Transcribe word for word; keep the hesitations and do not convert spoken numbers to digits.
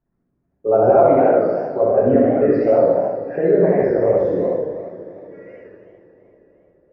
Les àvies, quan tenien pressa, feien aquesta oració.